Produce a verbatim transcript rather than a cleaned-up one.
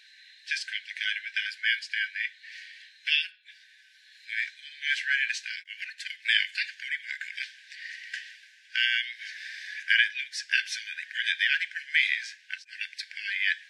Just complicated with those mounts down there. But we're almost ready to start. I want to talk now. I've done the bodywork on it. Um, and it looks absolutely brilliant. The only problem is it's not up to par yet.